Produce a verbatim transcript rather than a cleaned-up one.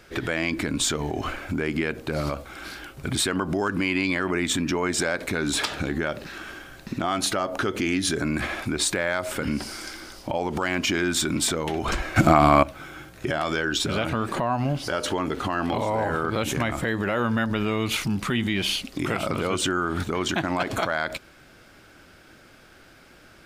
the bank, and so they get uh, a December board meeting. Everybody enjoys that because they got nonstop cookies and the staff and all the branches, and so uh, yeah, there's. Is that uh, her caramels? That's one of the caramels oh, there. That's yeah. my favorite. I remember those from previous yeah, Christmas. Those are those are kind of like crack.